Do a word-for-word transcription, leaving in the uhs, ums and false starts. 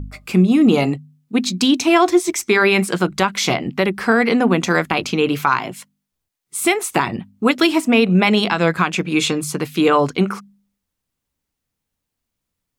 Communion, which detailed his experience of abduction that occurred in the winter of nineteen eighty-five. Since then, Whitley has made many other contributions to the field, including